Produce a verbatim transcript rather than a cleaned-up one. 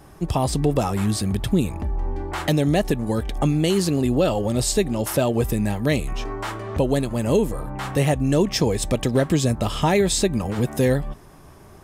and possible values in between. And their method worked amazingly well when a signal fell within that range. But when it went over, they had no choice but to represent the higher signal with their